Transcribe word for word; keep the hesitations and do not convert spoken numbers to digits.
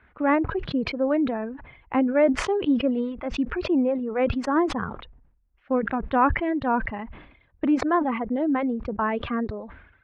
ran quickly to the window, and read so eagerly that he pretty nearly read his eyes out, for it got darker and darker, but his mother had no money to buy a candle.